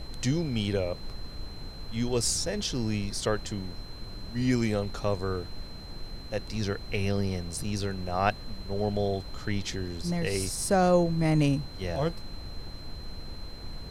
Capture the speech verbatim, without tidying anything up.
do meet up, you essentially start to really uncover that these are aliens. These are not normal creatures. And there's they, so many. Yeah. Aren't